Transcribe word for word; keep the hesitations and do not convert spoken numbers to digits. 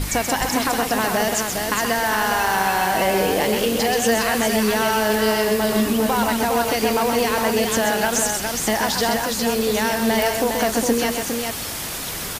سوف أتحدث على يعني إنجاز عملية مباركة وكريمة، وهي عملية غرس أشجار تجميلية ما يفوق ثلاثمائة